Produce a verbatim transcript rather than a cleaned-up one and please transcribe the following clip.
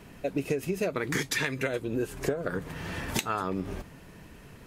because he's having a good time driving this car. Um,